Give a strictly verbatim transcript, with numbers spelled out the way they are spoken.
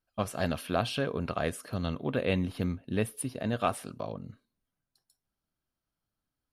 Aus einer Flasche und Reiskörnern oder Ähnlichem lässt sich eine Rassel bauen.